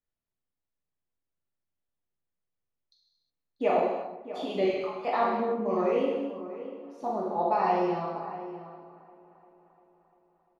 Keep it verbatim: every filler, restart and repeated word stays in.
Kiểu, chị đấy có cái album mới, xong rồi có bài, ờ,